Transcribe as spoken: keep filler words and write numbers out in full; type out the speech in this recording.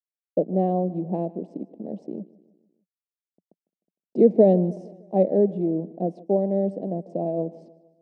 but now you have received mercy. Dear friends, I urge you, as foreigners and exiles,